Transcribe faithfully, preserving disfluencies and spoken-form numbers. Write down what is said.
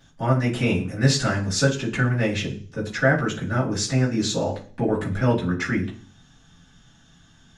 On they came, and this time with such determination that the trappers could not withstand the assault, but were compelled to retreat.